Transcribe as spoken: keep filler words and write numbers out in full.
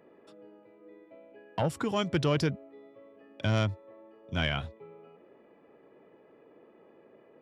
Aufgeräumt bedeutet... Äh, naja.